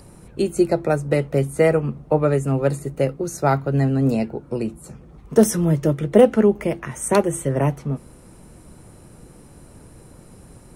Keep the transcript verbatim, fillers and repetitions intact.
I Cicaplast B pet serum obavezno uvrstite u svakodnevnu njegu lica. To su moje tople preporuke, a sada se vratimo